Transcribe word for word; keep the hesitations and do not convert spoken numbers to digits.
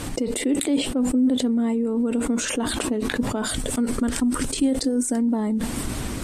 Der tödlich verwundete Major wurde vom Schlachtfeld gebracht und man amputierte sein Bein.